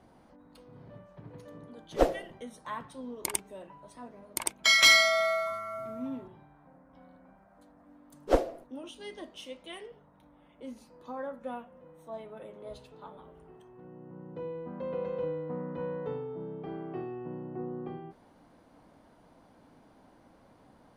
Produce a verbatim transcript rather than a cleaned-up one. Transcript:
The chicken is absolutely good. Let's have another bite. Mmm. Mostly the chicken is part of the flavor in this palav.